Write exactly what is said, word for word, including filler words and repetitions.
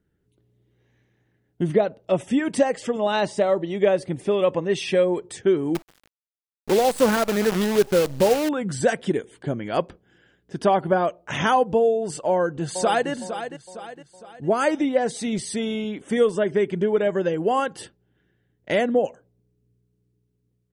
We've got a few texts from the last hour, but you guys can fill it up on this show, too. We'll also have an interview with the Bowl executive coming up to talk about how bowls are decided, decided, decided, decided, why the S E C feels like they can do whatever they want, and more.